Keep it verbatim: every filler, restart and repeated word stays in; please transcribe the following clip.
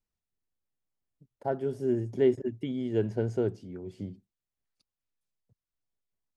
它就是类似第一人称射击游戏。